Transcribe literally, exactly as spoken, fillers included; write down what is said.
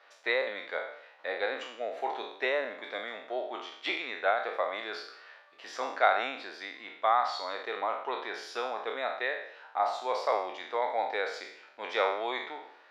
térmica, é, garante um conforto térmico e também um pouco de dignidade a famílias que são carentes e, e passam a ter maior proteção e também até a sua saúde. Então acontece no dia oito